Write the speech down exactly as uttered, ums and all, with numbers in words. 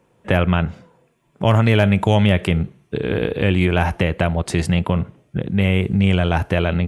Onhan niillä niin kuin omiakin öljylähteitä, mutta siis niin kuin ne ei niillä lähteillä niin